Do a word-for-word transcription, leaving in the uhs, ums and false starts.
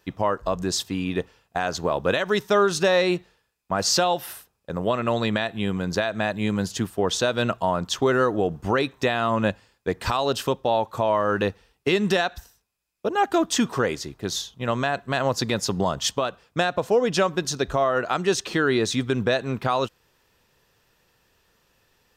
be part of this feed as well. But every Thursday, myself and the one and only Matt Youmans at Matt Youmans two four seven on Twitter will break down the college football card in depth, but not go too crazy because, you know, Matt Matt wants to get some lunch. But, Matt, before we jump into the card, I'm just curious. You've been betting college